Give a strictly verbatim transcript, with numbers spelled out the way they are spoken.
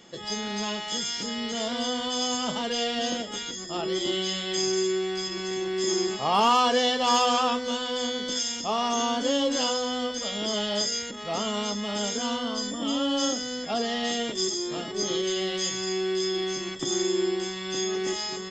Krishna Krishna Hare Hare Hare Rama Hare Rama Rama Rama Hare Hare